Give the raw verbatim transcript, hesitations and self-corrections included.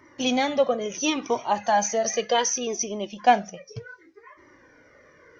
declinando con el tiempo hasta hacerse casi insignificante.